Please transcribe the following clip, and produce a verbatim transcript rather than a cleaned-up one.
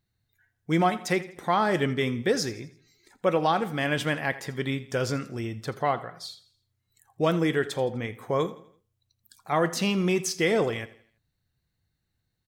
We might take pride in being busy, but a lot of management activity doesn't lead to progress. One leader told me, quote, "Our team meets daily